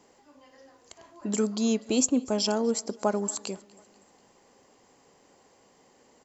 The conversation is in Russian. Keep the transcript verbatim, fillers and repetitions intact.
другие песни пожалуйста по русски